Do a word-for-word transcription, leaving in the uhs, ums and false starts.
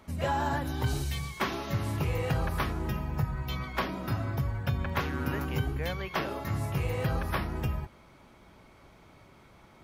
God. Skills. Look at girly go.